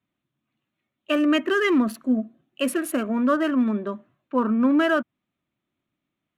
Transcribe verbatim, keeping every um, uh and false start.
El metro de Moscú es el segundo del mundo por número